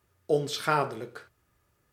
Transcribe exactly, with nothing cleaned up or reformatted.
onschadelijk